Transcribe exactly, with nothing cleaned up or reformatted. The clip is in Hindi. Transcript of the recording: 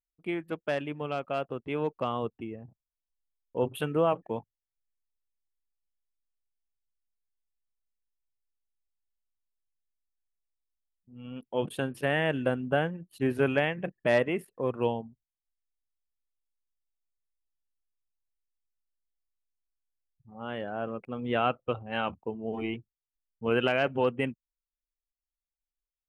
कि जो पहली मुलाकात होती है वो कहाँ होती है? ऑप्शन दो आपको। ऑप्शंस हैं लंदन, स्विट्जरलैंड, पेरिस और रोम। हाँ यार, मतलब याद तो है आपको मूवी। मुझे लगा है बहुत दिन।